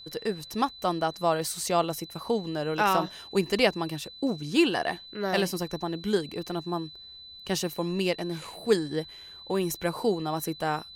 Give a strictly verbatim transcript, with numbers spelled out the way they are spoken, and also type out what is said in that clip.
lite utmattande att vara i sociala situationer och, liksom, ja. och inte det att man kanske ogillar det. Nej. Eller som sagt att man är blyg, utan att man kanske får mer energi och inspiration av att sitta